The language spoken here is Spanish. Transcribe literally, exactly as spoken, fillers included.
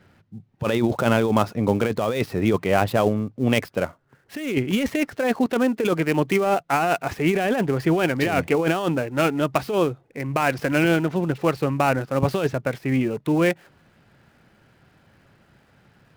por ahí buscan algo más en concreto a veces, digo, que haya un, un extra. Sí, y ese extra es justamente lo que te motiva a, a seguir adelante. Porque decís, bueno, mirá, sí. qué buena onda, no, no pasó en vano, o sea, no, no, no fue un esfuerzo en vano, esto no pasó desapercibido. Tuve